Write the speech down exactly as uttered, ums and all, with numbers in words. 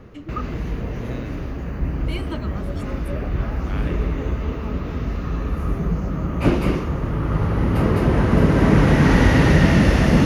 っていうのがまず一つ。